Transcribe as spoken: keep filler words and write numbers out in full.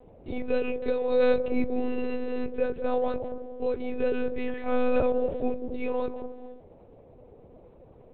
إذا الكواكب انتثرت وإذا البحار فجرت